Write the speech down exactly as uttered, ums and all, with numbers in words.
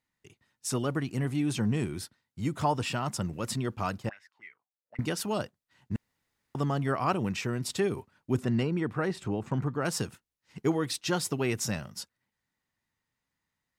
Celebrity interviews or news, you call the shots on what's in your podcast queue. And guess what? Now you call them on your auto insurance too, with the Name Your Price tool from Progressive. It works just the way it sounds.